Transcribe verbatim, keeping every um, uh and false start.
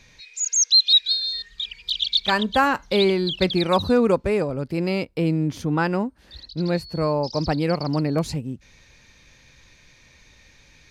Canta el petirrojo europeo, lo tiene en su mano nuestro compañero Ramón Elósegui.